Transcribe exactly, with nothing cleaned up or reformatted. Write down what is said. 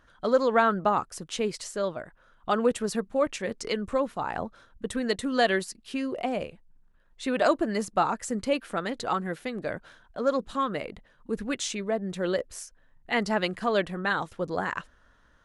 a little round box of chased silver, on which was her portrait in profile between the two letters Q A. She would open this box and take from it, on her finger, a little pomade with which she reddened her lips, and having colored her mouth would laugh.